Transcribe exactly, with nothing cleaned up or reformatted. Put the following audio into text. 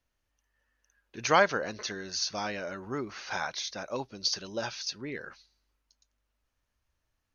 The driver enters via a roof hatch that opens to the left rear.